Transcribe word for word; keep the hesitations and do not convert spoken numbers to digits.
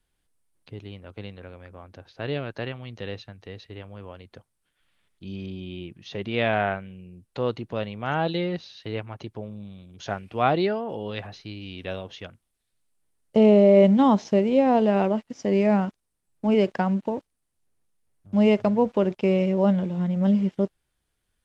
Qué lindo, qué lindo lo que me contas. Estaría, estaría muy interesante, eh, sería muy bonito. ¿Y serían todo tipo de animales? ¿Sería más tipo un santuario o es así de adopción? Eh, no, sería, la verdad es que sería muy de campo, muy de Ujú. campo porque, bueno, los animales disfrutan